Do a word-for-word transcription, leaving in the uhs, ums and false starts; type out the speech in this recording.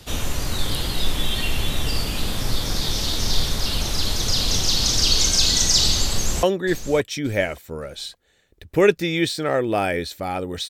Hungry for what you have for us, to put it to use in our lives, Father. We're